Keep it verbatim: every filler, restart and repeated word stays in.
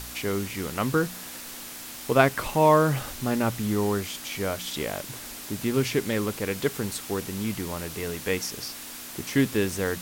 shows you a number. Well, that car might not be yours just yet. The dealership may look at a different score than you do on a daily basis. The truth is, there are